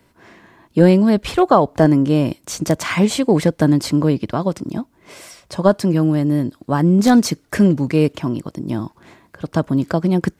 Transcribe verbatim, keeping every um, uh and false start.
여행 후에 피로가 없다는 게 진짜 잘 쉬고 오셨다는 증거이기도 하거든요. 저 같은 경우에는 완전 즉흥 무계획형이거든요. 그렇다 보니까 그냥 그